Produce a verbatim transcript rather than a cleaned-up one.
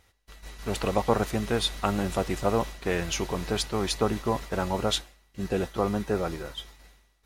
Los trabajos recientes han enfatizado que en su contexto histórico eran obras intelectualmente válidas.